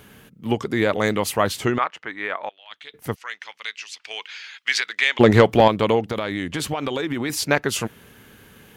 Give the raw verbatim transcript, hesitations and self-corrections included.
look at the Outlandos race too much, but yeah, I like it. For free and confidential support, visit the gambling helpline dot org dot a u. Just one to leave you with, Snackers from